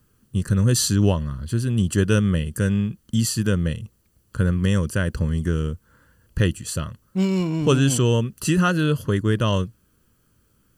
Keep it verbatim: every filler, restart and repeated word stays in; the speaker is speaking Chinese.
你可能会失望啊，就是你觉得美跟医师的美可能没有在同一个 page 上，嗯，或者是说，其实它就是回归到